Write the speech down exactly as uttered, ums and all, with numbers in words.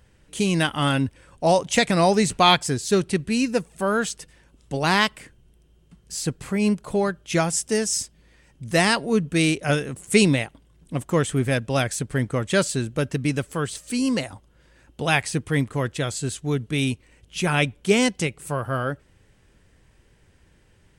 keen on all checking all these boxes. So to be the first black Supreme Court justice, that would be a female. Of course, we've had black Supreme Court justices, but to be the first female black Supreme Court justice would be gigantic for her.